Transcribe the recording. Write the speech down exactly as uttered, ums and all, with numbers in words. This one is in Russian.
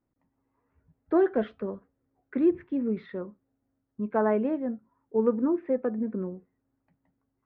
Только что Крицкий вышел. Николай Левин улыбнулся и подмигнул.